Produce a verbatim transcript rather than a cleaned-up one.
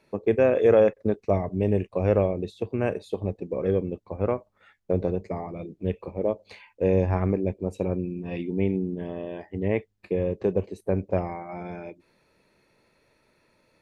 فكده ايه رأيك نطلع من القاهرة للسخنة؟ السخنة تبقى قريبة من القاهرة. لو انت هتطلع على من القاهرة، آه، هعمل لك مثلا يومين آه، هناك، آه، تقدر تستمتع